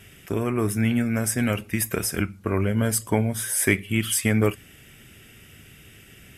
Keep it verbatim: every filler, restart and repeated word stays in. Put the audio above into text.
Todos los niños nacen artistas, el problema es cómo seguir siendo artistas.